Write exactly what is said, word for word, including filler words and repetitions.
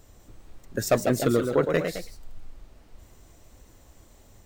the subinsular cortex,